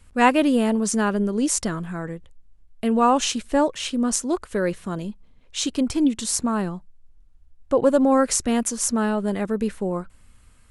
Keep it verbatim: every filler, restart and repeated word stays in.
Raggedy Ann was not in the least downhearted, and while she felt she must look very funny, she continued to smile, but with a more expansive smile than ever before.